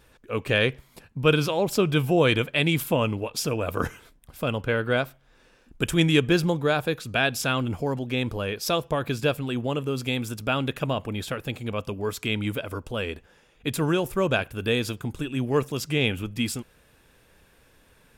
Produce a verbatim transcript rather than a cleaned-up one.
okay, but is also devoid of any fun whatsoever. Final paragraph. Between the abysmal graphics, bad sound, and horrible gameplay, South Park is definitely one of those games that's bound to come up when you start thinking about the worst game you've ever played. It's a real throwback to the days of completely worthless games with decent...